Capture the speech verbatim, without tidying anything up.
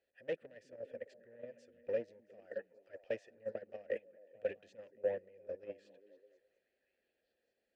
I make for myself an experience of blazing fire. I place it near my body, but it does not warm me in the least.